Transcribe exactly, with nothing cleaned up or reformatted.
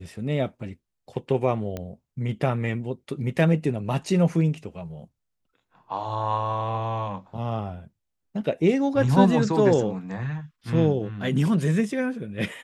ですよね。やっぱり言葉も見た目も、と見た目っていうのは街の雰囲気とかも。あはい。なんか英語あ、が通じ日本もそうですもると、んね。うんうそう、あ、ん。日本全然違いますよね。